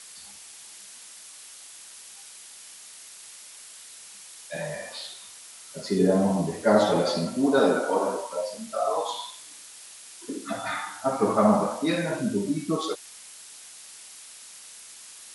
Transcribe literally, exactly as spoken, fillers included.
Eso. Así le damos un descanso a la cintura del poder de estar sentados. Aflojamos las piernas un poquito.